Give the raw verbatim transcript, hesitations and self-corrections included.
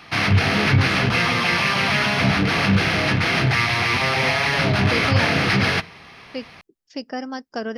फिक्र मत करो।